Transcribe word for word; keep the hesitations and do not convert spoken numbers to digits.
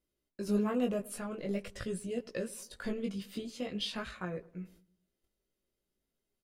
Solange der Zaun elektrisiert ist, können wir die Viecher in Schach halten.